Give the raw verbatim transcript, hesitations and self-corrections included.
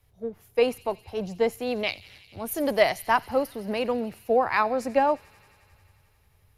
whole Facebook page this evening. Listen to this. That post was made only four hours ago.